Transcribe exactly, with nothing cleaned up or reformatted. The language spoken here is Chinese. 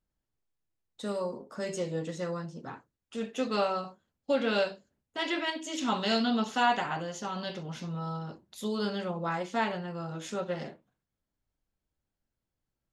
就可以解决这些问题吧。就这个或者在这边机场没有那么发达的，像那种什么租的那种 WiFi 的那个设备。